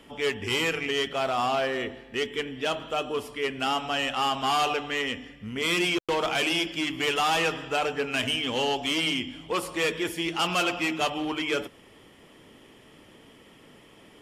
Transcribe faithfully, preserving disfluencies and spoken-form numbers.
के ढेर लेकर आए, लेकिन जब तक उसके नामे आमाल में मेरी और अली की विलायत दर्ज नहीं होगी, उसके किसी अमल की कबूलियत